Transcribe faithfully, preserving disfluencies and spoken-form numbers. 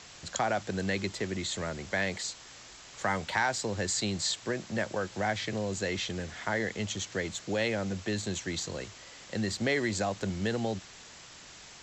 is caught up in the negativity surrounding banks. Crown Castle has seen Sprint network rationalization and higher interest rates weigh on the business recently, and this may result in minimal